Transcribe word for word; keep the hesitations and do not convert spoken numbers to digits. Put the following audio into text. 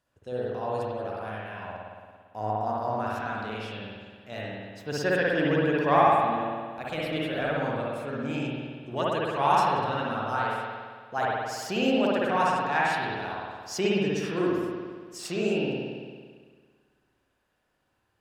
there's always more to iron out on, on my foundation. And specifically with the cross, you know, I can't speak for everyone, but for me, what the cross has done in my life, like seeing what the cross is actually about, seeing the truth, seeing